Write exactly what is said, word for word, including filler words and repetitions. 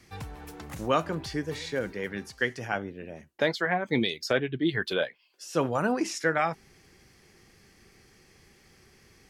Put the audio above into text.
Welcome to the show, David. It's great to have you today. Thanks for having me. Excited to be here today. So why don't we start off